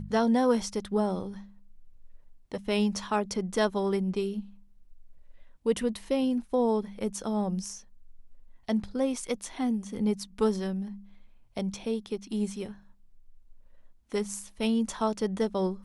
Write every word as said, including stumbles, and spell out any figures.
Thou knowest it well, the faint-hearted devil in thee, which would fain fold its arms, and place its hand in its bosom, and take it easier. This faint-hearted devil